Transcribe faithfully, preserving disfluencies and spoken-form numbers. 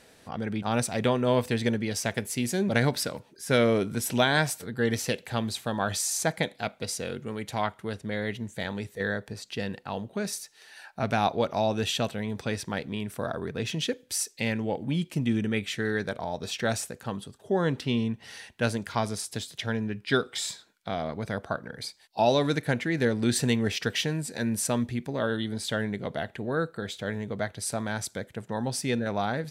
I'm going to be honest, I don't know if there's going to be a second season, but I hope so. So this last greatest hit comes from our second episode when we talked with marriage and family therapist Jen Elmquist about what all this sheltering in place might mean for our relationships and what we can do to make sure that all the stress that comes with quarantine doesn't cause us just to turn into jerks uh, with our partners. All over the country, they're loosening restrictions, and some people are even starting to go back to work or starting to go back to some aspect of normalcy in their lives.